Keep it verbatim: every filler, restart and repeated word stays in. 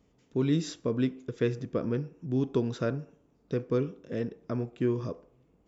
Police Public Affairs department Boo Tong San Temple and Ang Mo Kio Hub